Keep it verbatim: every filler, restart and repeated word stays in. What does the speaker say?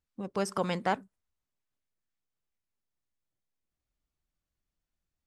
¿Me puedes comentar?